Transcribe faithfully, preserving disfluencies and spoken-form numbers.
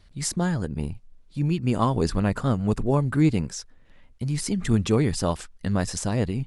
You smile at me. You meet me always when I come with warm greetings, and you seem to enjoy yourself in my society.